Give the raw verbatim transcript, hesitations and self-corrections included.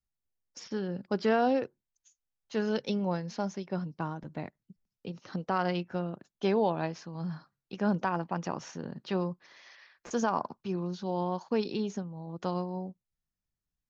是，我觉得就是英文算是一个很大的 back，一很大的一个给我来说呢，一个很大的绊脚石。就至少比如说会议什么，我都